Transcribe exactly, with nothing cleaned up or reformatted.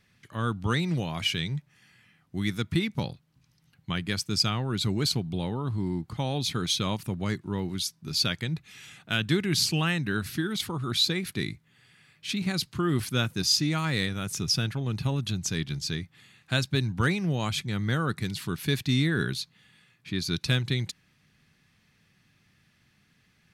are brainwashing we the people. My guest this hour is a whistleblower who calls herself the White Rose the Second. Uh, due to slander, fears for her safety. She has proof that the C I A, that's the Central Intelligence Agency, has been brainwashing Americans for fifty years. She is attempting to